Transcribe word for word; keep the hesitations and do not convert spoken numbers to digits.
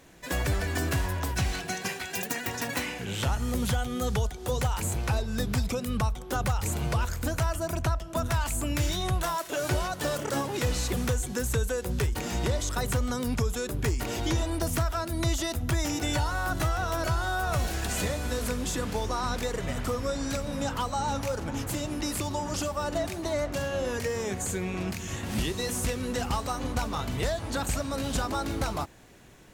Жаным жанны бот боласың, әлі бүлкін бақта басың, бақты қазір таппағасың, мен қатып отырау. Ешкім бізді сөз өтпей, еш қайсының көз өтпей, енді саған не жетпейді ақырау. Сен өзіңше бола берме, көңіліңе ала көрме, сендей сұлу жоқ әлемде бөлексің. Не десем де алаңдама, мен жақсымын жамандама.